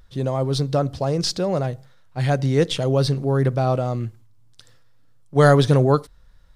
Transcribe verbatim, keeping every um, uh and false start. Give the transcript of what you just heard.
You know, I wasn't done playing still, and I, I had the itch. I wasn't worried about um, where I was going to work.